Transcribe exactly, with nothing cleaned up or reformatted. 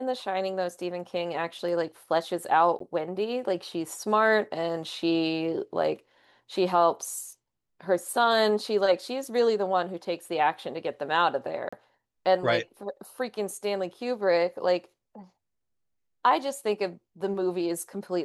In The Shining, though, Stephen King actually like fleshes out Wendy. Like she's smart and she like she helps her son. She like she's really the one who takes the action to get them out of there. And Right. like fr freaking Stanley Kubrick, like I just think of the movie as completely